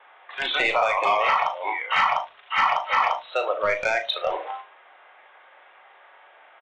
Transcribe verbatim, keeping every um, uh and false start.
See if I can sell it right back to them.